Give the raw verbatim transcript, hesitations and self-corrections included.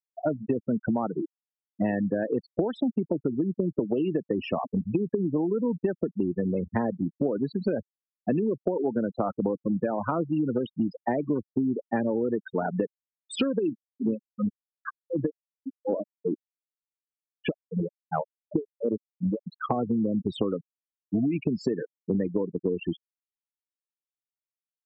of different commodities. And uh, it's forcing people to rethink the way that they shop and to do things a little differently than they had before. This is a, a new report we're going to talk about from Dalhousie University's Agri-Food Analytics Lab that surveyed from people what's causing them to sort of reconsider when they go to the grocery store.